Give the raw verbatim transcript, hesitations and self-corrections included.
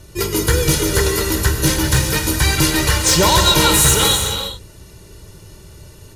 Joga maçã.